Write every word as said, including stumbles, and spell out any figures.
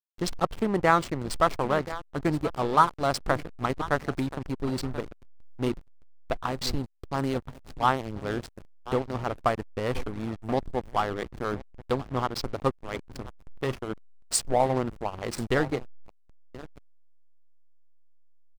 just upstream and downstream of the special regs are going to get a lot less pressure. Might the pressure be from people using bait? Maybe. But I've seen plenty of fly anglers that don't know how to fight a fish or use multiple fly rigs or don't know how to set the hook right so fish are swallowing flies, and they're getting